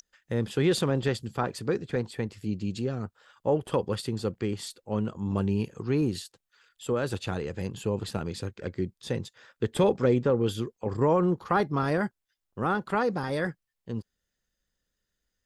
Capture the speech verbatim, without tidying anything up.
Um, so here's some interesting facts about the twenty twenty-three D G R. All top listings are based on money raised. So it is a charity event, so obviously that makes a, a good sense. The top rider was Ron Kreidmeyer, Ron Kreidmeyer, and